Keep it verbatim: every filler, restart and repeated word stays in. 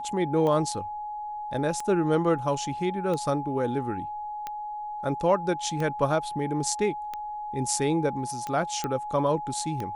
She made no answer, and Esther remembered how she hated her son to wear livery, and thought that she had perhaps made a mistake in saying that Missus Latch should have come out to see him.